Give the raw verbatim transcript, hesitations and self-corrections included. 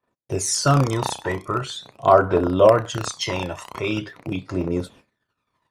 The Sun newspapers are the largest chain of paid weekly newspapers.